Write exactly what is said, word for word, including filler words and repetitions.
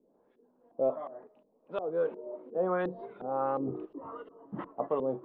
Well, it's all good. Anyways, um, I'll put a link